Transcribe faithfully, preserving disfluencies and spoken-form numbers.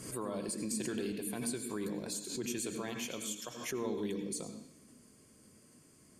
Evora is considered a defensive realist, which is a branch of structural realism.